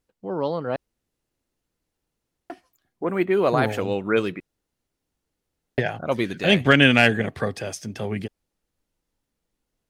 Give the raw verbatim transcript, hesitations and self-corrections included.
We're rolling, right? When we do a live show, we'll really be. Yeah, that'll be the day. I think Brendan and I are going to protest until we get.